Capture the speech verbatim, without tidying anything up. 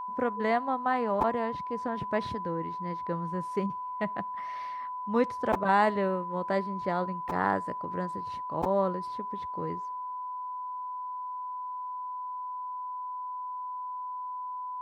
O problema maior, eu acho que são os bastidores, né? Digamos assim. Muito trabalho, montagem de aula em casa, cobrança de escola, esse tipo de coisa.